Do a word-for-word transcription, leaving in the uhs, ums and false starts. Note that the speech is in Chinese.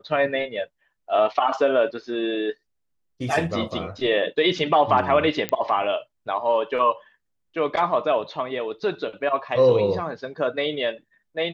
创业那一年，呃，发生了就是三级警戒，对，疫情爆发，台湾的疫情爆发了，然后就就刚好在我创业，我正准备要开始，我印象很深刻，那一年那一